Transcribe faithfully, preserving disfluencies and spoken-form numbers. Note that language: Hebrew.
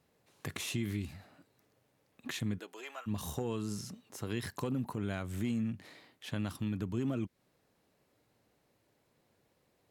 תקשיבי, כשמדברים על מחוז, צריך קודם כל להבין שאנחנו מדברים על